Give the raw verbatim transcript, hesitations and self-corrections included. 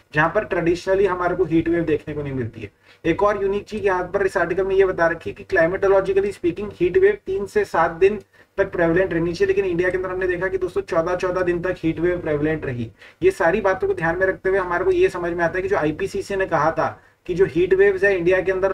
जहां पर ट्रेडिशनली हमारे को हीट वेव देखने को नहीं मिलती है। एक और यूनिक चीज यहाँ पर इस आर्टिकल में ये बता रखी है कि क्लाइमेटोलॉजिकली स्पीकिंग हीट वेव तीन से सात दिन तक प्रेवलेंट रहनी चाहिए, लेकिन इंडिया के अंदर हमने देखा कि दोस्तों चौदह चौदह दिन तक हीट वेव प्रेवलेंट रही। ये सारी बातों को ध्यान में रखते हुए हमारे को ये समझ में आता है कि जो आईपीसीसी ने कहा था कि जो हीट वेव्स है इंडिया के अंदर